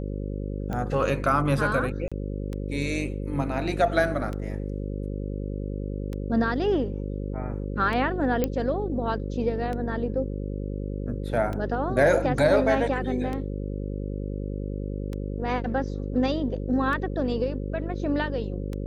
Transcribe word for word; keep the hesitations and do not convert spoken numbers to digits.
हाँ, तो एक काम ऐसा हाँ। करेंगे कि मनाली का प्लान बनाते हैं। मनाली। हाँ। हाँ यार, मनाली चलो, बहुत अच्छी जगह है मनाली तो। अच्छा। गए बताओ कैसे गए हो चलना है, पहले कि क्या नहीं करना गए? है। मैं बस नहीं, वहां तक तो नहीं गई, बट मैं शिमला गई हूँ।